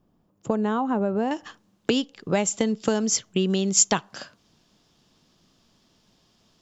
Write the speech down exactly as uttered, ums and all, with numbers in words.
For now, however, big Western firms remain stuck.